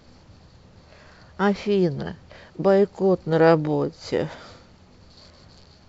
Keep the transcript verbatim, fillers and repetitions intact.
афина бойкот на работе